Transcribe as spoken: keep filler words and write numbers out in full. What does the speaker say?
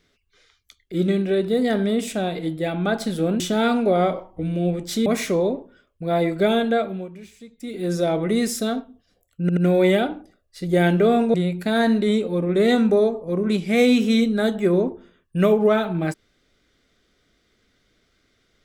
Eirindiro ry'enyamaishwa erya Makizoni nirishangwa omu bukiranshaho bwa Uganda omu disitulikiti eza Buliisa, Noya, Kiryandongo kandi orurembo oruri haihi naryo norwa Masaka.